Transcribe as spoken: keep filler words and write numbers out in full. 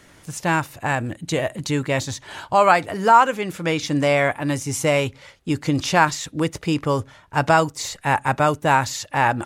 The staff um, do, do get it. All right, a lot of information there, and as you say, you can chat with people about uh, about that um,